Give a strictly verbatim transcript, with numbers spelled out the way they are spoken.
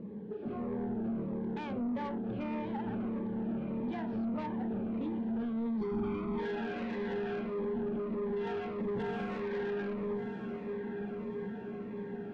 and don't care just what people say.